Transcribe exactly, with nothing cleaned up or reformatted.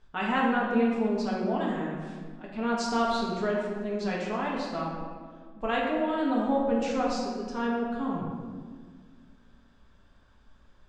I have not the influence I want to have. I cannot stop some dreadful things I try to stop, but I go on in the hope and trust that the time will come.